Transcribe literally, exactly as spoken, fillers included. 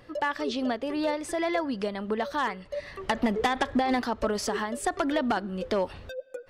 packaging material sa lalawigan ng Bulacan at nagtatakda ng kaparusahan sa paglabag nito.